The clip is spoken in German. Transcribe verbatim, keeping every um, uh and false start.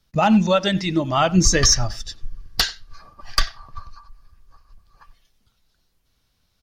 Wann wurden die Nomaden sesshaft?